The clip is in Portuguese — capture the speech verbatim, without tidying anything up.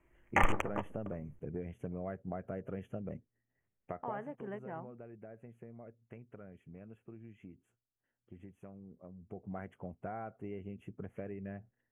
e pro trans também, entendeu? A gente também vai vai estar em trans também. Para quase Olha, que todas as legal. modalidades a gente tem, mo- tem trans, menos pro jiu-jitsu. Jiu-jitsu é um, é um pouco mais de contato e a gente prefere, né,